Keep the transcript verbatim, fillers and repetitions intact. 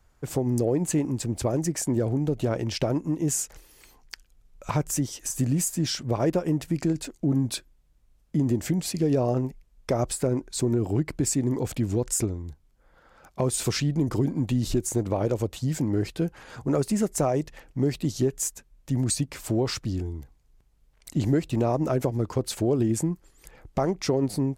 vom neunzehnten zum zwanzigsten Jahrhundert ja entstanden ist, hat sich stilistisch weiterentwickelt und in den fünfziger Jahren gab es dann so eine Rückbesinnung auf die Wurzeln. Aus verschiedenen Gründen, die ich jetzt nicht weiter vertiefen möchte. Und aus dieser Zeit möchte ich jetzt die Musik vorspielen. Ich möchte die Namen einfach mal kurz vorlesen. Bunk Johnson,